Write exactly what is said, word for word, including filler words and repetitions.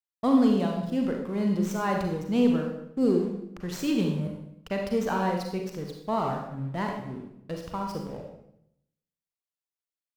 Only young Hubert grinned aside to his neighbor, who, perceiving it, kept his eyes fixed as far from that group as possible.